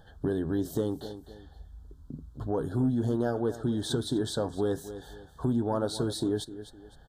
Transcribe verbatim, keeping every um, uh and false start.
really rethink what who you hang out with, who you associate yourself with, who you want to associate yourself